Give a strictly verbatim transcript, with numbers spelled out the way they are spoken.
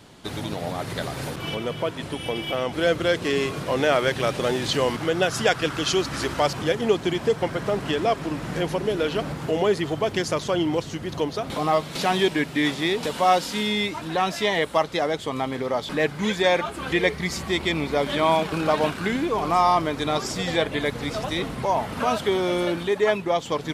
On n'est pas du tout content. Vrai, vrai qu'on est avec la transition. Maintenant, s'il y a quelque chose qui se passe, il y a une autorité compétente qui est là pour informer les gens. Au moins, il ne faut pas que ça soit une mort subite comme ça. On a changé de D G. Je ne sais pas si l'ancien est parti avec son amélioration. Les douze heures d'électricité que nous avions, nous ne l'avons plus. On a maintenant six heures d'électricité. Bon, je pense que l'E D M doit sortir.